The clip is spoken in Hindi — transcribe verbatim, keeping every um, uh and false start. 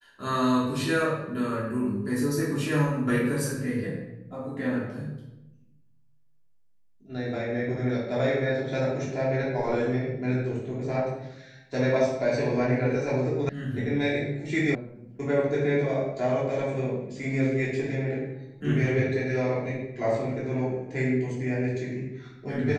अ, खुशियाँ न ढूँढ पैसों से खुशियाँ हम बाई कर सकते हैं क्या? आपको क्या लगता है? नहीं भाई, मेरे को तो नहीं लगता भाई। मैं सबसे ज्यादा खुश था मेरे कॉलेज में मेरे दोस्तों के साथ, जब मेरे पास पैसे हुआ नहीं करते सब उधर उधर। हुँ, हुँ। लेकिन मेरी खुशी थी। सुबह उठते थे तो चारों तरफ सीनियर्स भी अच्छे थे, मेरे हुँ, जूनियर भी हुँ। अच्छे थे, और अपने क्लासमेट के तो लोग थे ही, दोस्ती यारी अच्छी थी, तो हुँ, उनके